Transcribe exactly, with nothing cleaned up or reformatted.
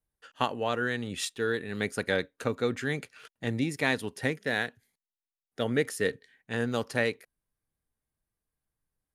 hot water in and you stir it and it makes like a cocoa drink. And these guys will take that, they'll mix it, and then they'll take